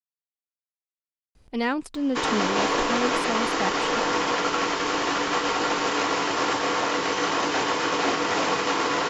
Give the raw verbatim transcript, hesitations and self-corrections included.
Announced in the tone of total satisfaction.